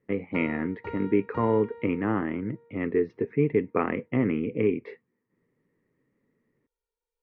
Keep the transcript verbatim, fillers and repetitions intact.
A hand can be called a nine and is defeated by any eight.